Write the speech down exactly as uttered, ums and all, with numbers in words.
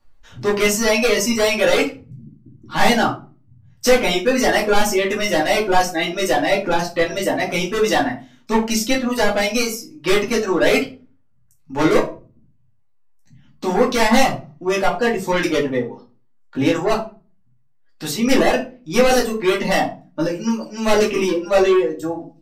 तो कैसे जाएंगे, ऐसे जाएंगे, राइट, है ना। चाहे कहीं पे भी जाना है, क्लास एट में जाना है, क्लास नाइन में जाना है, क्लास टेन में जाना है, कहीं पे भी जाना है, तो किसके थ्रू जा पाएंगे, इस गेट के थ्रू, राइट, बोलो। तो वो क्या है, वो एक आपका डिफॉल्ट गेटवे हुआ, क्लियर हुआ। तो सिमिलर ये वाला जो गेट है, मतलब इन, इन वाले के लिए, इन वाले जो